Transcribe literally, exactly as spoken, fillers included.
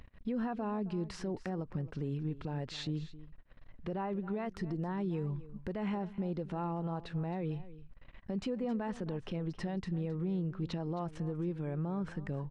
"You have argued so eloquently," replied she, "that I regret to deny you, but I have made a vow not to marry until the ambassador can return to me a ring which I lost in the river a month ago."